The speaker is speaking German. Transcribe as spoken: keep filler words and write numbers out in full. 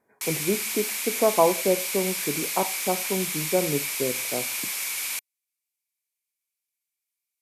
und wichtigste Voraussetzung für die Abschaffung dieser Misswirtschaft.